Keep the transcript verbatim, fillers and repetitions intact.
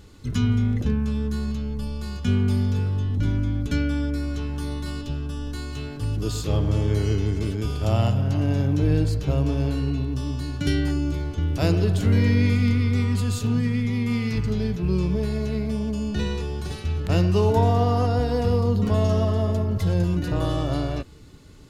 The summertime is coming, and the trees are sweetly blooming, and the wild